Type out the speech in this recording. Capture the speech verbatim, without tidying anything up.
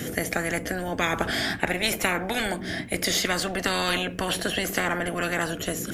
è stato eletto il nuovo Papa, aprivi Instagram, boom, e ti usciva subito il post su Instagram di quello che era successo.